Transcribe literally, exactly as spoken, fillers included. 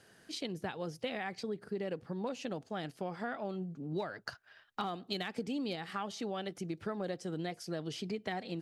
that was there actually created a promotional plan for her own work um, in academia, how she wanted to be promoted to the next level. She did that in